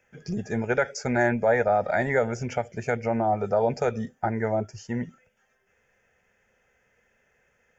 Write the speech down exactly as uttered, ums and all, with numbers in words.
Mitglied im redaktionellen Beirat einiger wissenschaftlicher Journale, darunter die Angewandte Chemie.